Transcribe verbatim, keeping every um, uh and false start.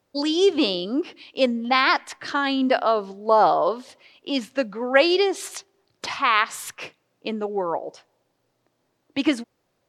Believing in that kind of love is the greatest task in the world. Because